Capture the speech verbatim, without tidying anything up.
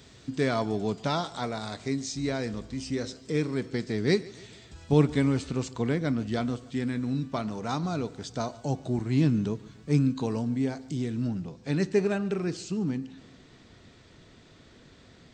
a Bogotá, a la agencia de noticias R P T V, porque nuestros colegas ya nos tienen un panorama de lo que está ocurriendo en Colombia y el mundo. En este gran resumen